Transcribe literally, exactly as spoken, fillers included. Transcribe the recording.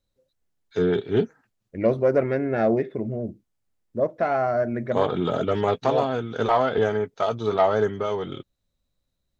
ايه ايه. اللي هو سبايدر مان واي فروم هوم، اللي هو بتاع اه الجامعات ال- لما اللي هو. طلع ال- العوالم، يعني تعدد العوالم بقى